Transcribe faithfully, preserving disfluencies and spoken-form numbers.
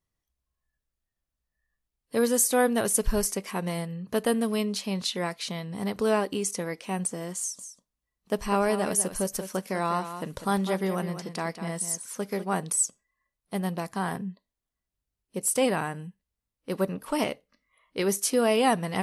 There was a storm that was supposed to come in, but then the wind changed direction, and it blew out east over Kansas. The power, the power that was that supposed, was supposed to flicker, flicker off and, and plunge, plunge everyone, everyone into, into darkness, darkness flickered once, and then back on. It stayed on. It wouldn't quit. It was two a.m. and